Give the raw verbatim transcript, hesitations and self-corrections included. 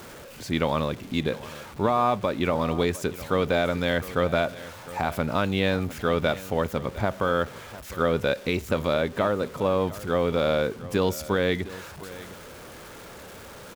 so you don't want to like eat it raw, but you don't want to waste it. Throw that in there, throw that half an onion, throw that fourth of a pepper, throw the eighth of a garlic clove, throw the dill sprig.